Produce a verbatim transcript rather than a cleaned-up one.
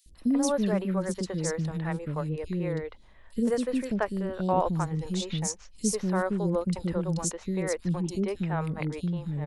Fennel was ready for her visitor some time before he appeared. This reflected all upon his impatience. His sorrowful look and total want of spirits when he did come might regain him.